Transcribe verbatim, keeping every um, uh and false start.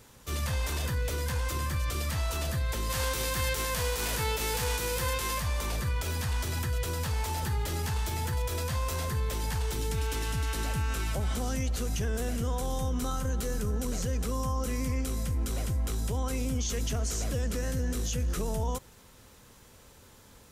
آهای تو که نامرد روزگاری، با این شکست دل چه کار